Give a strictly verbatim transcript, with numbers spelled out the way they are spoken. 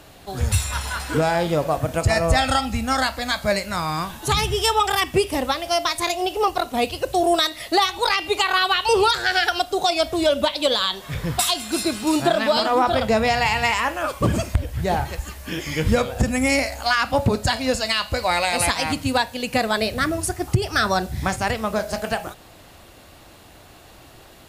Lah iya kok pedhek karo jajal rong dina ra penak balekno. Saiki ki wong rabi garwane kaya Pak Carik niki memperbaiki keturunan. Lah aku rabi karo awakmu metu kaya tuyul mbak yolan. Kok gede bunter mbok. Ora wae gawe elek-elekan. Ya. Ya jenenge lah apa bocah ki ya sing apik kok elek-elekan. Saiki diwakili garwane namung sekedhik mawon. Mas Tarik monggo sekedhap.